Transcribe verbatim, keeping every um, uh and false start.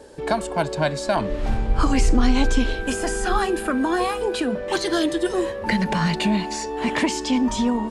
It comes to quite a tidy sum. Oh, it's my Eddie. It's a sign from my angel. What are you going to do? I'm going to buy a dress. A Christian Dior.